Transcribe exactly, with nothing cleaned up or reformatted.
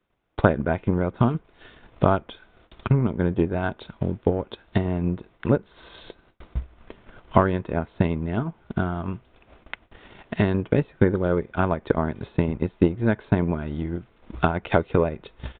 play it back in real time, but I'm not going to do that. I'll abort, and let's orient our scene now. Um, and basically the way we, I like to orient the scene is the exact same way you uh, calculate